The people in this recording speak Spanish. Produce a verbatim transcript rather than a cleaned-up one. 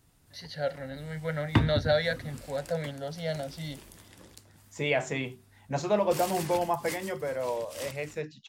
Chicharrón es muy bueno y no sabía que en Cuba también lo hacían así. Sí, así. Nosotros lo cortamos un poco más pequeño, pero es ese chicharrón